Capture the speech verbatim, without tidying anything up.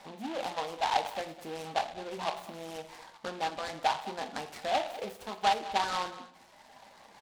and you, Emily, that I've started doing that really helps me remember and document my trips is to write down